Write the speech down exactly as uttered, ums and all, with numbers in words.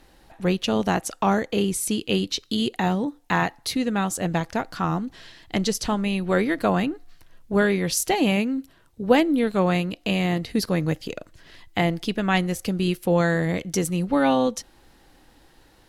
Rachel, that's R A C H E L at to the mouse and back dot com, and just tell me where you're going, where you're staying, when you're going, and who's going with you. And keep in mind, this can be for Disney World,